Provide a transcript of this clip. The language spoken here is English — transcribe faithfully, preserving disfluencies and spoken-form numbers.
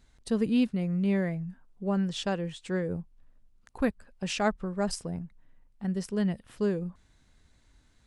till the evening nearing one the shutters drew. Quick a sharper rustling, and this linnet flew.